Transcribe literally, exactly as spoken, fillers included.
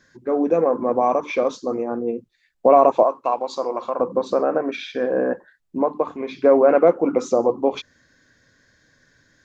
الجو ده ما ما بعرفش اصلا يعني، ولا اعرف اقطع بصل ولا اخرط بصل. انا مش المطبخ مش جوي، انا باكل بس ما بطبخش.